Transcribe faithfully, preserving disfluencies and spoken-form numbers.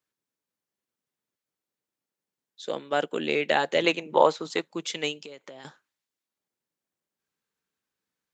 सोमवार को लेट आता है लेकिन बॉस उसे कुछ नहीं कहता है।